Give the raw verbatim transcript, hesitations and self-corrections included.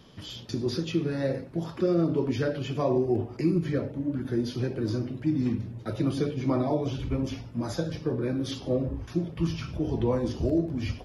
Se você estiver portando objetos de valor em via pública, isso representa um perigo. Aqui no centro de Manaus, nós tivemos uma série de problemas com furtos de cordões, roubos de